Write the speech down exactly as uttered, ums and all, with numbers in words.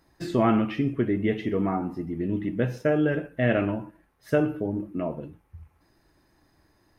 Lo stesso anno cinque dei dieci romanzi divenuti bestseller erano self-help novel.